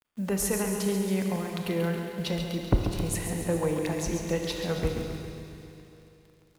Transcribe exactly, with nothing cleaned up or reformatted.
The seventeen-year-old girl gently put his hand away as he touched her belly.